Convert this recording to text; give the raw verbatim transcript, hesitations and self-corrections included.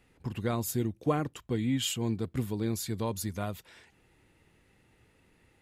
Portugal ser o quarto país onde a prevalência da obesidade